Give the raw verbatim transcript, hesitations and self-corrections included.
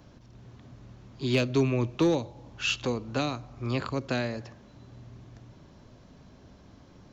Я думаю то, что да, не хватает.